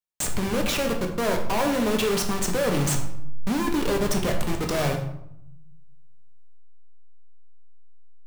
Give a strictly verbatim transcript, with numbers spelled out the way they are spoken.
and make sure to fulfill all your major responsibilities, you will be able to get through the day.